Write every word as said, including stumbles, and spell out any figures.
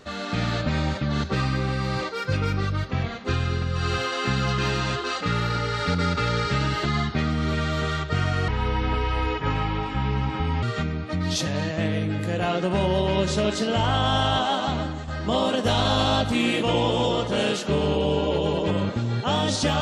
Še enkrat boš odšla, morda ti bo težko, a